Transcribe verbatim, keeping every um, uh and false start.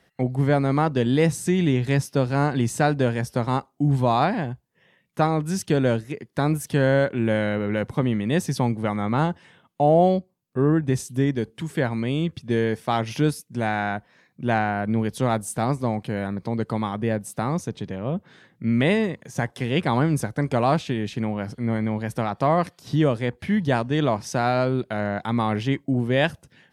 au gouvernement de laisser les restaurants, les salles de restaurants ouvertes, tandis que le, tandis que le, le premier ministre et son gouvernement ont, eux, décidé de tout fermer puis de faire juste de la, de la nourriture à distance, donc, euh, admettons, de commander à distance, et cetera. Mais ça crée quand même une certaine colère chez, chez nos, nos, nos restaurateurs qui auraient pu garder leur salle euh, à manger ouverte